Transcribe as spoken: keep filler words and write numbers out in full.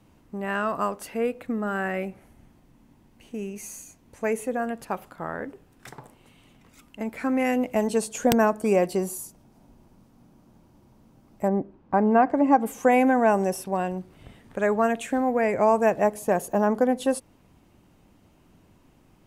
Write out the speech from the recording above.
Now I'll take my piece, place it on a tough card, and come in and just trim out the edges. And I'm not going to have a frame around this one, but I want to trim away all that excess, and I'm going to just